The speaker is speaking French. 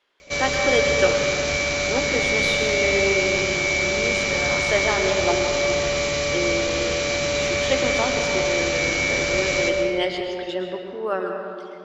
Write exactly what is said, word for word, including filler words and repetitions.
Pas trop d'habitants. Donc je me suis mise en stagiaire en Irlande et je suis très contente parce que je, bah, j'avais déménagé parce que j'aime beaucoup. Euh,